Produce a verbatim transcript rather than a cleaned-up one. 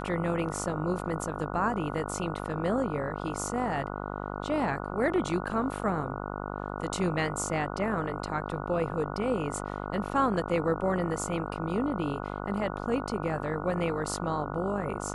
After noting some movements of the body that seemed familiar, he said, "Jack, where did you come from?" The two men sat down and talked of boyhood days and found that they were born in the same community and had played together when they were small boys.